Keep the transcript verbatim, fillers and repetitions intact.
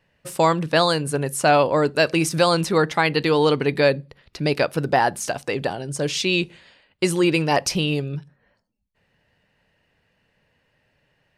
formed villains, and it's so, or at least villains who are trying to do a little bit of good to make up for the bad stuff they've done. And so she is leading that team.